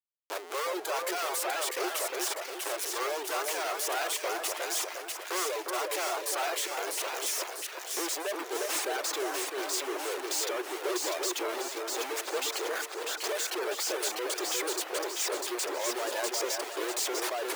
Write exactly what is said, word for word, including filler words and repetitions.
burrow.com slash coaches. That's burrow.com slash coaches. burrow.com slash coaches. There's never been a faster or easier way to start your weight loss journey than with PlushCare. PlushCare accepts most insurance plans and gives you online access to board certified